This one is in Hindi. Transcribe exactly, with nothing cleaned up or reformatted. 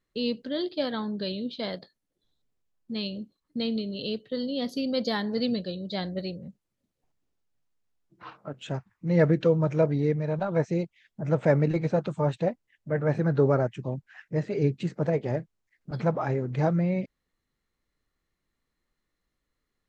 अप्रैल के अराउंड गई हूँ शायद। नहीं नहीं नहीं नहीं, अप्रैल नहीं, ऐसे ही मैं जनवरी में गई हूँ, जनवरी में। अच्छा, नहीं अभी तो मतलब ये मेरा ना वैसे मतलब फैमिली के साथ तो फर्स्ट है, बट वैसे मैं दो बार आ चुका हूँ। वैसे एक चीज पता है क्या है, मतलब अयोध्या में